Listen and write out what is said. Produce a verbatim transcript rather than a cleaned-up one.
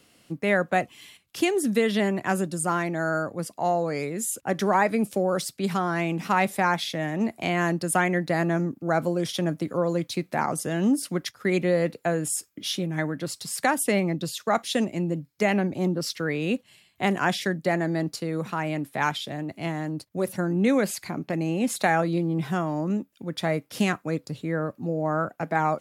there. But Kim's vision as a designer was always a driving force behind high fashion and designer denim revolution of the early two thousands, which created, as she and I were just discussing, a disruption in the denim industry and ushered denim into high-end fashion. And with her newest company, Style Union Home, which I can't wait to hear more about